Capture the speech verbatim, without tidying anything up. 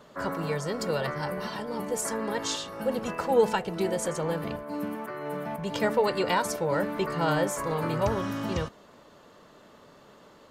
A couple years into it, I thought, wow, I love this so much. Wouldn't it be cool if I could do this as a living? Be careful what you ask for, because lo and behold, you know,